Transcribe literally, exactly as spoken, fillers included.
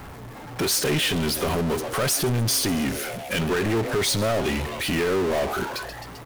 The station is the home of Preston and Steve and radio personality Pierre Robert.